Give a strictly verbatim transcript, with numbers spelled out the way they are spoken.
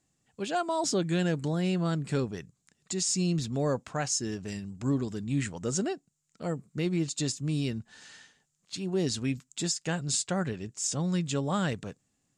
which I'm also going to blame on COVID. It just seems more oppressive and brutal than usual, doesn't it? Or maybe it's just me and gee whiz, we've just gotten started. It's only July, but